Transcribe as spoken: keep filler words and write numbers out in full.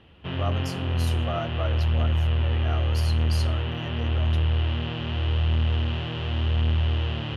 Robinson was survived by his wife, Mary Alice, his son, and a daughter.